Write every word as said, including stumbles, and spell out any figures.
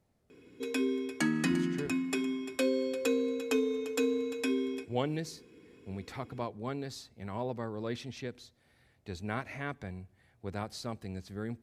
It's true. Oneness, when we talk about oneness in all of our relationships, does not happen without something that's very important.